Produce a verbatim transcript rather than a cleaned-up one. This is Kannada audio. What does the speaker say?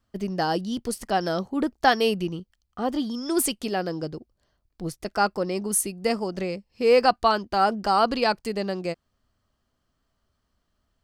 ದಿಂದ ಈ ಪುಸ್ತಕನ ಹುಡುಕ್ತಾನೇ ಇದೀನಿ, ಆದ್ರೆ ಇನ್ನೂ ಸಿಕ್ಕಿಲ್ಲ ನಂಗದು. ಪುಸ್ತಕ ಕೊನೆಗೂ ಸಿಗ್ದೇ ಹೋದ್ರೆ ಹೇಗಪ್ಪಾ ಅಂತ ಗಾಬ್ರಿ ಆಗ್ತಿದೆ ನಂಗೆ.